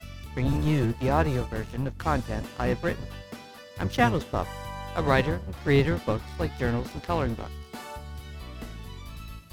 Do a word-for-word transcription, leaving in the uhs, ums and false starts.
bringing you the audio version of content I have written. I'm Shadowspup, a writer and creator of books like journals and coloring books.